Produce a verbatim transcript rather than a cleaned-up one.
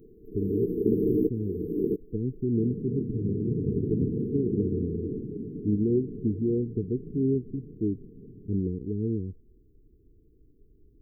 Thank you, Minister We live to hear the victory of the truth and not lie.